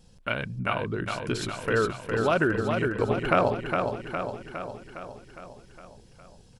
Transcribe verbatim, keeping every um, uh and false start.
And now there's now this there's affair of the letter, the letter, the lapel, lapel, lapel, lapel, lapel, lapel.